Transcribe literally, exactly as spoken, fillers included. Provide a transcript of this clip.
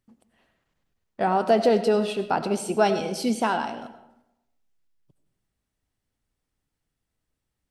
然后在这就是把这个习惯延续下来了。